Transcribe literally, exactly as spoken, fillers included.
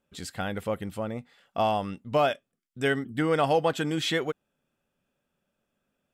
which is kind of fucking funny. Um, but they're doing a whole bunch of new shit with